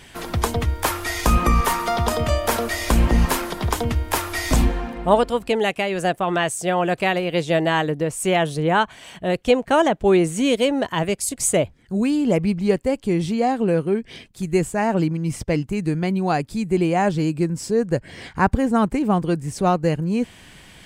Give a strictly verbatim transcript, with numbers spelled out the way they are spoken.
On retrouve Kim Lacaille aux informations locales et régionales de C H G A. Euh, Kim, quand la poésie rime avec succès? Oui, la bibliothèque J R Lheureux, qui dessert les municipalités de Maniwaki, Déléage et Egan-Sud, a présenté vendredi soir dernier